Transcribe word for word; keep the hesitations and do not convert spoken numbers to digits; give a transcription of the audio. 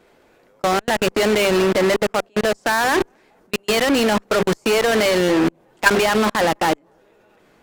con la gestión del intendente Joaquín Lozada, vinieron y nos propusieron el cambiarnos a la calle.